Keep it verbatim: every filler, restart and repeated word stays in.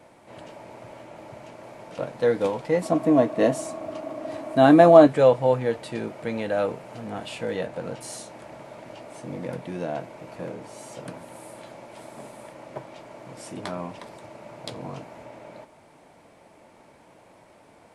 But there we go. Okay, something like this. Now I might want to drill a hole here to bring it out. I'm not sure yet, but let's see. Maybe I'll do that because uh, we'll see how I want.